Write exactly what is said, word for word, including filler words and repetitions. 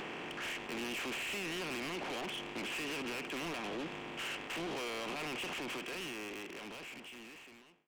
eh bien, il faut saisir les mains courantes, donc saisir directement la roue pour euh, ralentir son fauteuil et, et en bref utiliser ses mains.